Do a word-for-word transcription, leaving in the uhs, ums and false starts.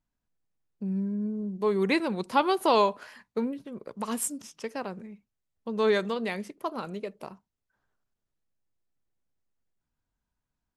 음, 너 요리는 못하면서 음식 맛은 진짜 잘하네. 어, 너, 넌 양식파는 아니겠다.